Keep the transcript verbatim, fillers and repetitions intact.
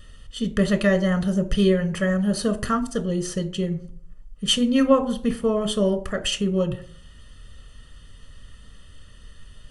"She'd better go down to the pier and drown herself comfortably," said Jim. "If she knew what was before us all, perhaps she would."